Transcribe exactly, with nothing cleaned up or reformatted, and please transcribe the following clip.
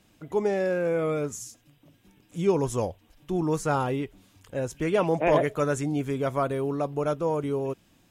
come io lo so, tu lo sai, eh, spieghiamo un eh. po' che cosa significa fare un laboratorio